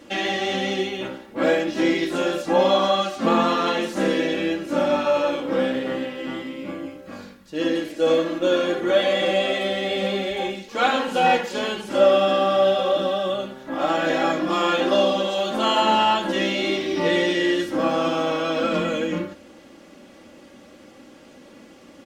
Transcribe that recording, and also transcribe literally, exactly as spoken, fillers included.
When Jesus washed my sins away, 'tis done the great transactions done. I am my Lord's and He is mine.